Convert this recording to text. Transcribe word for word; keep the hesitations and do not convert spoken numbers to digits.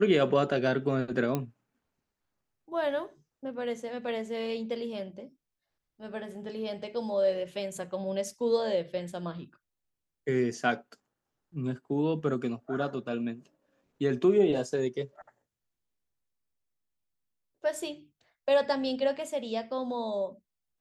Porque ya puedo atacar con el dragón. Bueno, me parece, me parece inteligente. Me parece inteligente como de defensa, como un escudo de defensa mágico. Exacto. Un escudo, pero que nos cura totalmente. Y el tuyo ya sé de qué. Pues sí, pero también creo que sería como